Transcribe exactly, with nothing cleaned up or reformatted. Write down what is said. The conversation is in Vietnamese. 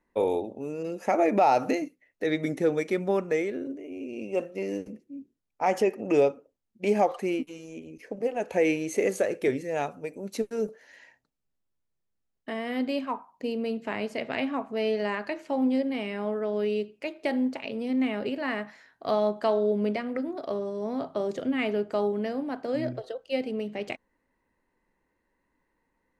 Ồ, ừ, khá bài bản đấy. Tại vì bình thường mấy cái môn đấy thì gần như ai chơi cũng được. Đi học thì không biết là thầy sẽ dạy kiểu như thế nào, mình cũng chưa. À, đi học thì mình phải sẽ phải học về là cách phông như thế nào, rồi cách chân chạy như thế nào, ý là ờ, cầu mình đang đứng ở ở chỗ này, rồi cầu nếu mà tới Ừ. ở chỗ kia thì mình phải chạy